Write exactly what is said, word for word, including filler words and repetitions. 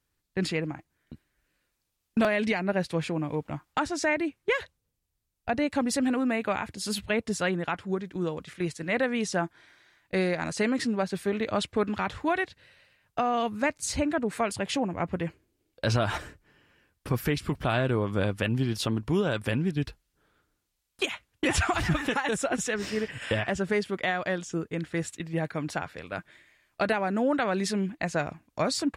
den sjette maj. Når alle de andre restaurationer åbner. Og så sagde de, ja. Og det kom de simpelthen ud med i går aften, så spredte det sig egentlig ret hurtigt ud over de fleste netaviser. Øh, Anders Hemmingsen var selvfølgelig også på den ret hurtigt. Og hvad tænker du, folks reaktioner var på det? Altså, på Facebook plejer det jo at være vanvittigt, som et bud er vanvittigt. Ja, yeah, jeg tror, det var altså også, jeg vil sige det. Ja. Altså, Facebook er jo altid en fest i de her kommentarfelter. Og der var nogen, der var ligesom, altså også som